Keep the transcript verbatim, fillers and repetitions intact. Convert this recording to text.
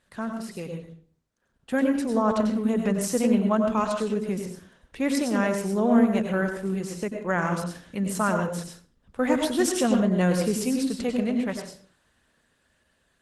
Confiscated. Turning to Lawton, who had been sitting in one posture with his piercing eyes lowering at her through his thick brows, in silence. Perhaps this gentleman knows. He seems to take an interest.